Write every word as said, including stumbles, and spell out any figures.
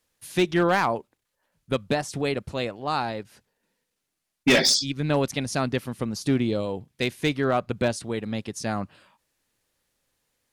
figure out the best way to play it live. Yes. Even though it's going to sound different from the studio, they figure out the best way to make it sound